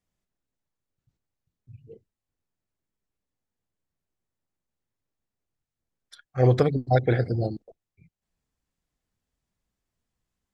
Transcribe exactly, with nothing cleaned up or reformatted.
انا متفق معاك في الحته دي.